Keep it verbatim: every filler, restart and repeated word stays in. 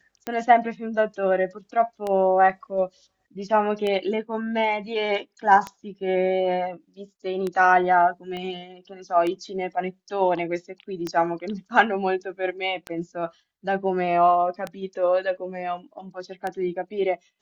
sono sempre film d'autore. Purtroppo, ecco, diciamo che le commedie classiche viste in Italia, come, che ne so, il cinepanettone, queste qui, diciamo che non fanno molto per me, penso da come ho capito, da come ho, ho un po' cercato di capire.